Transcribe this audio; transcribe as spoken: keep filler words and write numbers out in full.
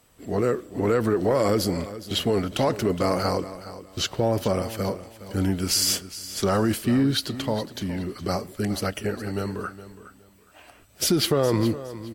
whatever, whatever it was, and just wanted to talk to him about how disqualified I felt. And he just said, I refuse to talk to you about things I can't remember. This is from